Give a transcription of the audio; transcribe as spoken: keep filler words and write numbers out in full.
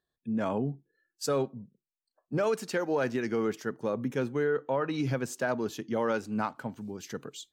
No. So, no, it's a terrible idea to go to a strip club because we already have established that Yara is not comfortable with strippers.